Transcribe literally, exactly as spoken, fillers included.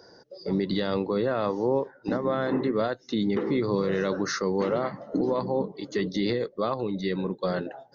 imiryango yabo n'abandi batinye kwihorera gushobora kubaho icyo gihe bahungiye mu Rwanda